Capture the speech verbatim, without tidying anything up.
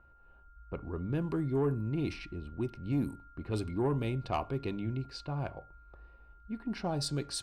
But remember, your niche is with you because of your main topic and unique style. You can try some experimentation